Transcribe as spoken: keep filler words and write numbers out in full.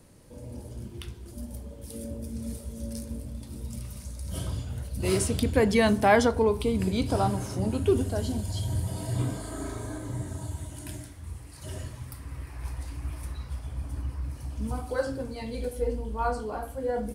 Daí esse aqui pra adiantar, eu já coloquei brita lá no fundo, tudo, tá, gente? Uma coisa que a minha amiga fez no vaso lá foi abrir